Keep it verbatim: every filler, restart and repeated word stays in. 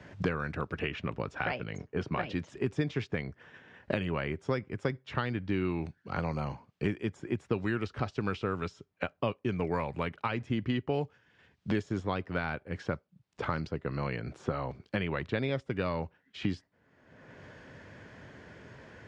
their interpretation of what's happening right. as much. Right. It's it's interesting. Anyway, it's like it's like trying to do, I don't know. It, it's it's the weirdest customer service in the world. Like I T people, this is like that, except times like a million. So anyway, Jenny has to go. She's